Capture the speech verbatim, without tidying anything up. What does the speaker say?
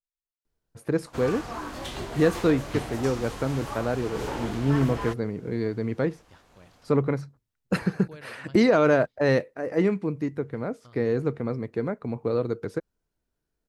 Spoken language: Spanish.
los tres jueves, ya estoy, qué sé yo, gastando el salario de- mínimo que es de mi, eh, de mi país. De acuerdo. Solo con eso. De acuerdo, Y Michael. ahora, eh, hay hay un puntito que más, que Ajá. es lo que más me quema como jugador de P C.